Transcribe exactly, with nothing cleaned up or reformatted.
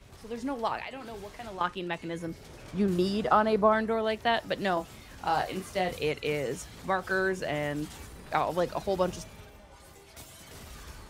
So there's no lock. I don't know what kind of locking mechanism you need on a barn door like that, but no. Uh, instead, it is markers and uh, like a whole bunch of